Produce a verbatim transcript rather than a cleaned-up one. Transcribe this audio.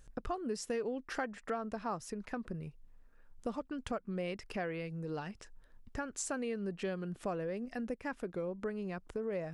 Upon this they all trudged round the house in company, the Hottentot maid carrying the light, Tant Sunny and the German following, and the Kaffir girl bringing up the rear.